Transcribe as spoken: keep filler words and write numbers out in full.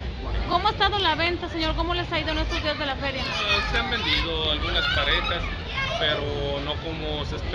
¿Cómo ha estado la venta, señor? ¿Cómo les ha ido en estos días de la feria? Uh, se han vendido algunas parejas, pero no como se esperaba.